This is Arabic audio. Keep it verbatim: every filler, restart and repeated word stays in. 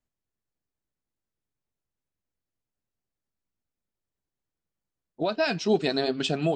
وقتها نشوف يعني، مش هنموت.